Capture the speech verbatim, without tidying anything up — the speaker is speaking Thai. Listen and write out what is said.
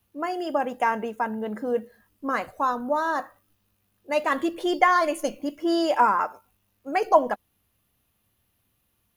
ไม่มีบริการรีฟันเงินคืนหมายความว่าในการที่พี่ได้ในสิ่งที่พี่อ่าไม่ตรงกับ